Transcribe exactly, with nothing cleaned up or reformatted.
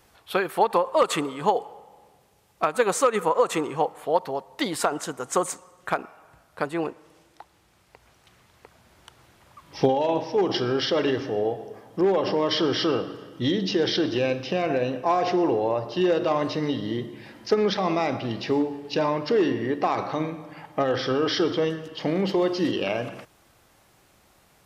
所以佛陀二请以后，啊，这个舍利弗二请以后，佛陀第三次的折止，看，看经文。佛复持舍利弗，若说是事，一切世间天人阿修罗皆当惊疑。增上慢比丘将坠于大坑。尔时世尊重说偈言。